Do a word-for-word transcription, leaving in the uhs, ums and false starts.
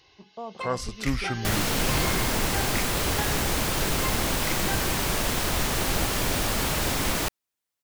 Constitution music.